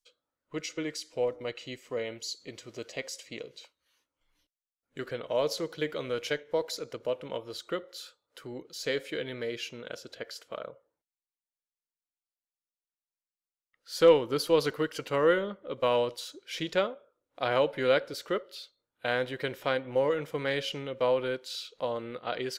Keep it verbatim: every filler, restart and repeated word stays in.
which will export my keyframes into the text field. You can also click on the checkbox at the bottom of the script to save your animation as a text file. So this was a quick tutorial about Cheetah. I hope you liked the script, and you can find more information about it on A E's